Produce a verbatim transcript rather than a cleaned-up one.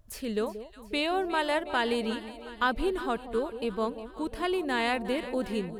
ছিল পেয়োরমালার পালেরি, আভিনহট্ট এবং কুথালি নায়ারদের অধীন।